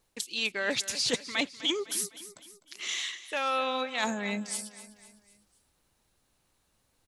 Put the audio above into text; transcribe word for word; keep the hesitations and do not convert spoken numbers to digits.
is eager to share my things. So yeah.